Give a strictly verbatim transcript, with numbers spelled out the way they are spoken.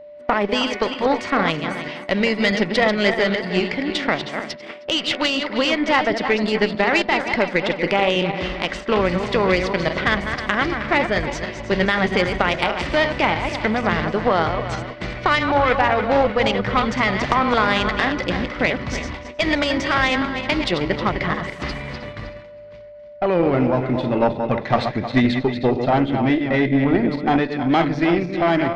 By these football ties, a movement of journalism you can trust. Each week we endeavour to bring you the very best coverage of the game, exploring stories from the past and present, with analysis by expert guests from around the world. Find more of our award-winning content online and in print. In the meantime, enjoy the podcast. Hello and welcome to the Loft Podcast with These Football Times with me, Aidan Williams, and it's magazine time again.